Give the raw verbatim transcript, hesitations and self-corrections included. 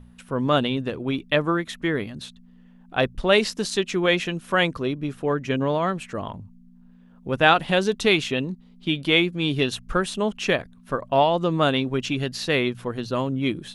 for money that we ever experienced, I placed the situation frankly before General Armstrong. Without hesitation, he gave me his personal check for all the money which he had saved for his own use,